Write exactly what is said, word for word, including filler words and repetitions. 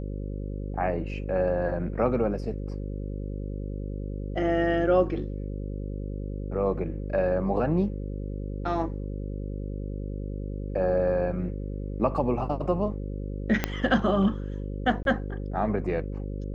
عايش. آم، راجل ولا ست؟ آه راجل. راجل. آه، مغني؟ اه. آم، لقب الهضبة؟ اه. عمرو دياب.